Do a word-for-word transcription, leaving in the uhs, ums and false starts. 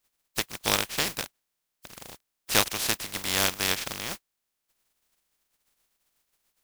teknik olarak şey de tiyatro seti gibi yerde yaşanıyor.